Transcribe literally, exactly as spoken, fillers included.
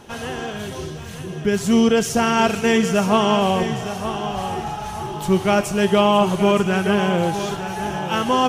به زور سر نیزه ها تو قتلگاه بردنش، اما